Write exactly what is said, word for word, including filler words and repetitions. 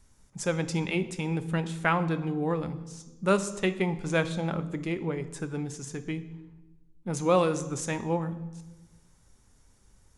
In seventeen eighteen, the French founded New Orleans, thus taking possession of the gateway to the Mississippi, as well as the Saint Lawrence.